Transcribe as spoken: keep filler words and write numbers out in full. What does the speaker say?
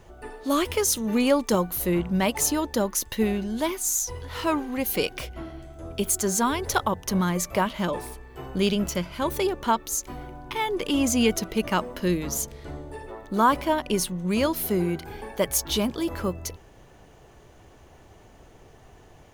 Leica's real dog food makes your dog's poo less horrific. It's designed to optimise gut health, leading to healthier pups and easier to pick up poos. Leica is real food that's gently cooked